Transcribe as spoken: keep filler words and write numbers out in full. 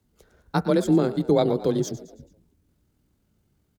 Ako lesu ma ito wang oto lisu.